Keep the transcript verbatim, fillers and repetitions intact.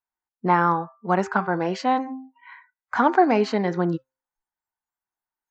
Now, what is confirmation? Confirmation is when you